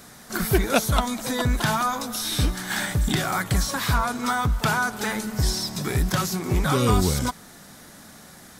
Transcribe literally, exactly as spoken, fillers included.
Could feel something else. Yeah, I guess I had my bad days, but it doesn't mean I lost my